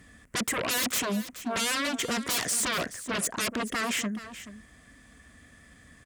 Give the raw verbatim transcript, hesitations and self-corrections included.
but to Archie, knowledge of that sort was obligation.